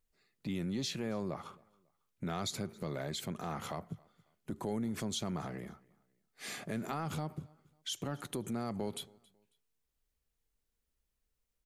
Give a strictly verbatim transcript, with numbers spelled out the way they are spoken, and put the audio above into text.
die in Jezreel lag, naast het paleis van Agab, de koning van Samaria. En Agab sprak tot Nabot: